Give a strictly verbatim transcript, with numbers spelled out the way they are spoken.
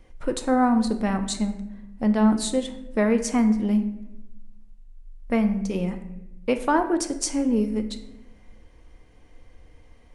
put her arms about him, and answered very tenderly, "Ben, dear, if I were to tell you that